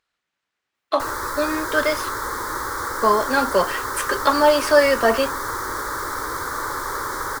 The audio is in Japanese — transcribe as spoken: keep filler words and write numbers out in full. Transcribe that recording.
あ、ほんとですか？なんか、つくあんまりそういうバゲ